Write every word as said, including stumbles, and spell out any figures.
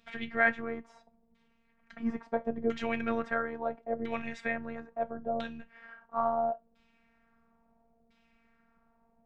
After he graduates, he's expected to go join the military like everyone in his family has ever done. Uh,